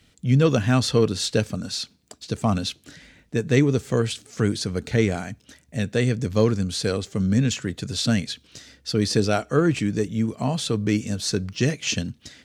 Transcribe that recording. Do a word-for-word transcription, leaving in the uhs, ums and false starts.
You know the household of Stephanus, Stephanus, that they were the first fruits of Achaia, and that they have devoted themselves for ministry to the saints. So he says, I urge you that you also be in subjection